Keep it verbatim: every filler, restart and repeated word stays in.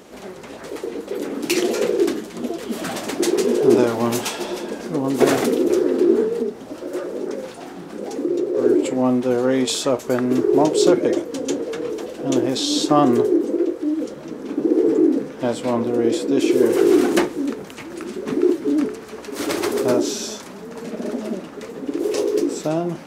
And there one, one there. Birch won the race up in Mount Sepik, and his son has won the race this year. That's son.